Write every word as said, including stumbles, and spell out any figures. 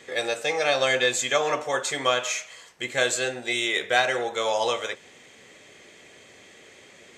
And the thing that I learned is you don't want to pour too much because then the batter will go all over the